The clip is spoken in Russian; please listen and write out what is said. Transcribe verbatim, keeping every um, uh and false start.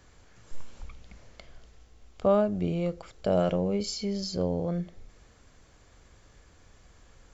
побег второй сезон